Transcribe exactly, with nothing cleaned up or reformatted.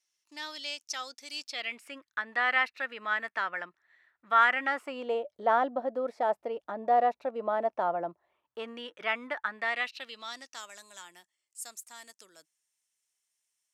ലക്നൌവിലെ ചൗധരി ചരൺ സിംഗ് അന്താരാഷ്ട്ര വിമാനത്താവളം, വാരണാസിയിലെ ലാൽ ബഹദൂർ ശാസ്ത്രി അന്താരാഷ്ട്ര വിമാനത്താവളം എന്നീ രണ്ട് അന്താരാഷ്ട്ര വിമാനത്താവളങ്ങളാണ് സംസ്ഥാനത്തുള്ളത്.